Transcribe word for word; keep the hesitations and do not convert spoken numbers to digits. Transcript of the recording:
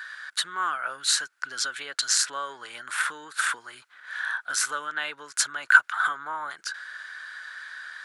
Tomorrow, said Lizaveta slowly and thoughtfully, as though unable to make up her mind.